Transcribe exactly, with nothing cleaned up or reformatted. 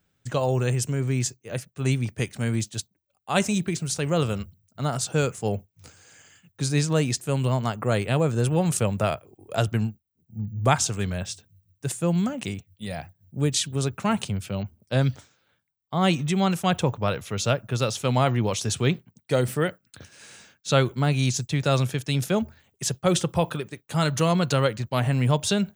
he's got older, his movies, I believe he picks movies just, I think he picks them to stay relevant, and that's hurtful because his latest films aren't that great. However, there's one film that has been massively missed, the film Maggie. Yeah. Which was a cracking film. Um, I do you mind if I talk about it for a sec? Because that's a film I rewatched this week. Go for it. So Maggie is a two thousand fifteen film. It's a post-apocalyptic kind of drama directed by Henry Hobson.